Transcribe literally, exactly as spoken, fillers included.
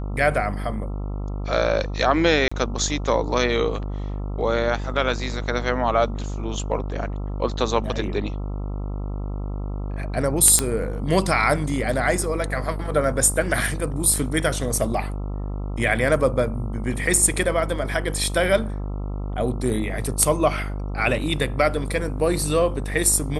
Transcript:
جدع محمد. آه يا عم، كانت بسيطة والله، وحاجة لذيذة كده فاهم، على قد الفلوس برضه يعني، قلت اظبط ايوه. الدنيا. انا بص، متعة عندي. انا عايز اقول لك يا محمد، انا بستنى حاجة تبوظ في البيت عشان اصلحها. يعني انا ب... ب... بتحس كده بعد ما الحاجة تشتغل او ت... يعني تتصلح على ايدك بعد ما كانت بايظة، بتحس